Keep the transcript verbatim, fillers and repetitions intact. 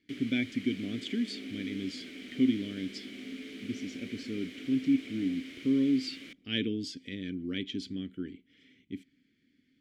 Welcome back to Good Monsters. My name is Cody Lawrence. This is episode twenty-three, Pearls, Idols, and Righteous Mockery.